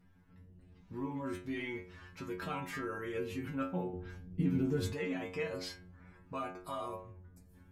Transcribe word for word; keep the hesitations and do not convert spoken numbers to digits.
Rumors being to the contrary, as you know, even to this day, I guess. But um,